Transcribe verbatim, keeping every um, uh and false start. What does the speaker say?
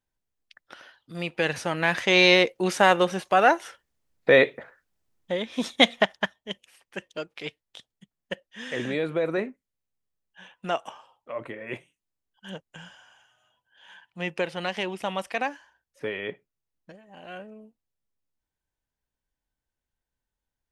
Mi personaje usa dos espadas. Sí. ¿Eh? Este, ok. ¿El mío es verde? No. Ok. ¿Mi personaje usa máscara? Sí. Ah,